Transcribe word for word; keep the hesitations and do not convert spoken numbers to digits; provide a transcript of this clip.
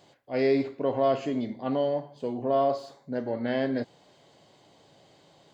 a jejich prohlášením ano, souhlas nebo ne.